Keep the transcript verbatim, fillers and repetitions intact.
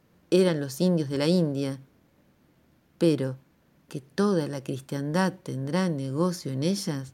eran los indios de la India, pero que toda la cristiandad tendrá negocio en ellas,